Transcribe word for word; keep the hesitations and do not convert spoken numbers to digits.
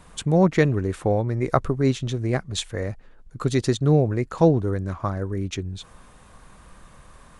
more generally form in the upper regions of the atmosphere because it is normally colder in the higher regions.